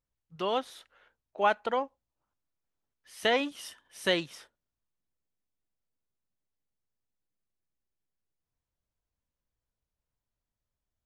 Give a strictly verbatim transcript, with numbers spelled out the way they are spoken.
dos, cuatro, seis, seis.